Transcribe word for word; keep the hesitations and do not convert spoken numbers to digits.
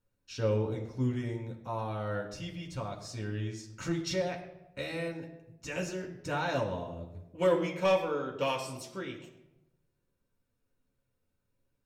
show, including our T V talk series, Creek Chat and Desert Dialogue, where we cover Dawson's Creek.